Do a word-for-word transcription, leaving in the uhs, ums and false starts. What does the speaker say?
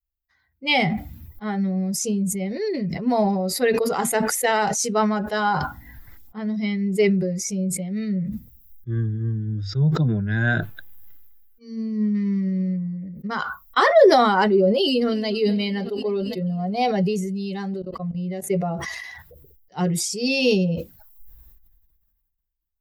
ね、あの、新鮮、もう、それこそ浅草、柴又、あの辺全部新鮮。うんうん、そうかもね。うーん、まあ、あるのはあるよね。いろんな有名なところっていうのはね、まあ、ディズニーランドとかも言い出せばあるし、